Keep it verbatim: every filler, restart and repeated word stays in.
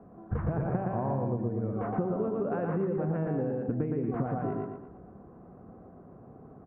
All over Europe. So what's the idea behind the, the Bay Day project?